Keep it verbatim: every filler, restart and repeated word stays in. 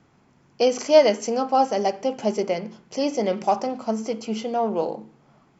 it's clear that Singapore's elected President plays an important constitutional role